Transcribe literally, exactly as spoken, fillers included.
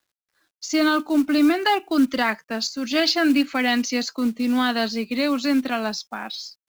Si en el compliment del contracte sorgeixen diferències continuades i greus entre les parts.